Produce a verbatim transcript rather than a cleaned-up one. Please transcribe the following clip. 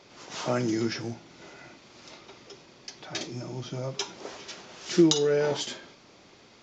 unusual. Tighten those up. Tool rest.